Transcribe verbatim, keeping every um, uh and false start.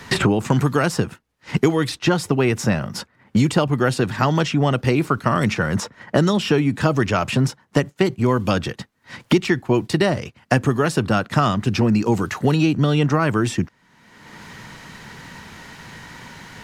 Tool from Progressive. It works just the way it sounds. You tell Progressive how much you want to pay for car insurance, and they'll show you coverage options that fit your budget. Get your quote today at Progressive dot com to join the over twenty-eight million drivers who